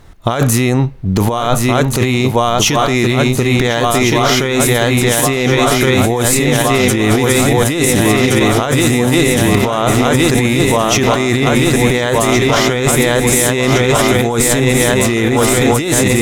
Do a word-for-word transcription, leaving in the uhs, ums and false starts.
Один, два, один, три, два, четыре, три, пять, шесть, семь, восемь, девять, десять, один, два, три, четыре, пять, шесть, семь, восемь, девять, десять.